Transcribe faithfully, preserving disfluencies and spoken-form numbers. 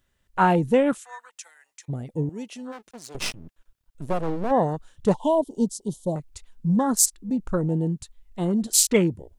I therefore return to my original position, that a law, to have its effect, must be permanent and stable.